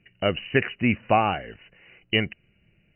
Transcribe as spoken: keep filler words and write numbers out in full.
of sixty-five in